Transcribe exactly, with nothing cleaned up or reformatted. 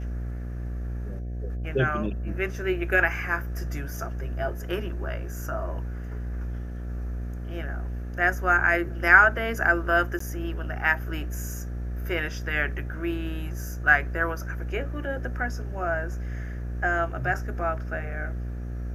You know, Definitely. eventually you're gonna have to do something else anyway. So, you know, that's why I nowadays I love to see when the athletes finish their degrees. Like there was, I forget who the, the person was, um, a basketball player.